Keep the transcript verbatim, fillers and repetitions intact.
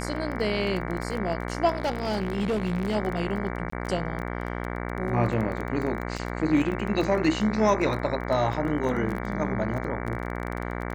쓰는데 뭐지 막 추방당한 이력이 있냐고 막 이런 것도 묻잖아. 어, 맞아 맞아. 그래서 그래서 요즘 좀 더 사람들이 신중하게 왔다 갔다 하는 거를 생각을 많이 하더라고.